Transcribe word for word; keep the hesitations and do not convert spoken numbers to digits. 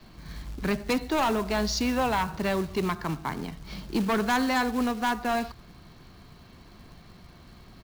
respecto a lo que han sido las tres últimas campañas. Y por darle algunos datos